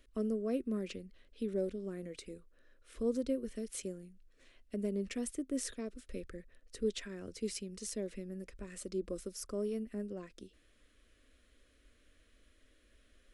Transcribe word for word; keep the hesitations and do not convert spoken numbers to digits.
On the white margin he wrote a line or two, folded it without sealing, and then entrusted this scrap of paper to a child who seemed to serve him in the capacity both of scullion and lackey.